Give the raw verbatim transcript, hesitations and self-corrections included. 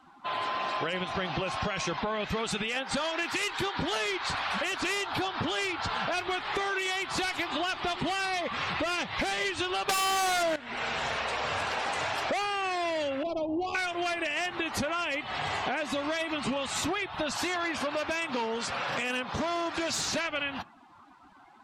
Ravens bring blitz pressure. Burrow throws to the end zone. It's incomplete. It's incomplete. And with thirty-eight seconds left to play, the Hayes in the barn. Oh, what a wild way to end it tonight, as the Ravens will sweep the series from the Bengals and improve to seven and